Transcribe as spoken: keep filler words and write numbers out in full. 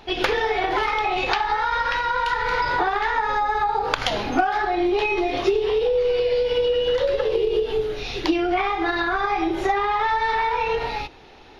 We could have had it all, rolling in the deep. You had my heart inside.